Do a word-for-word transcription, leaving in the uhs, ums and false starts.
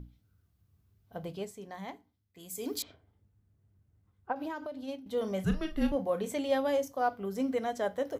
अब देखिए सीना है तीस इंच। अब यहाँ पर ये जो मेजरमेंट है वो बॉडी से लिया हुआ है, इसको आप लूजिंग देना चाहते हैं तो